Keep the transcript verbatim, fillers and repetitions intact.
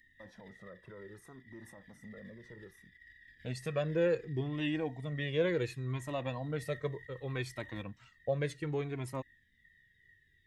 çalışarak kilo verirsen deri sarkmasının önüne geçebilirsin. İşte ben de bununla ilgili okuduğum bilgilere göre şimdi mesela ben on beş dakika on beş dakika diyorum. on beş gün boyunca mesela